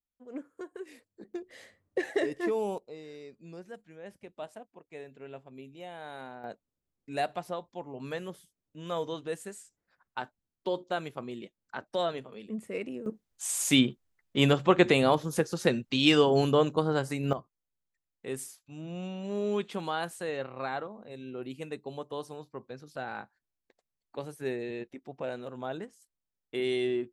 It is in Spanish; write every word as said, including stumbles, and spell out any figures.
Uno. De hecho, eh, no es la primera vez que pasa porque dentro de la familia le ha pasado por lo menos una o dos veces a toda mi familia, a toda mi familia. ¿En serio? Sí, y no es porque tengamos un sexto sentido, un don, cosas así, no. Es mucho más eh, raro el origen de cómo todos somos propensos a cosas de tipo paranormales. Eh,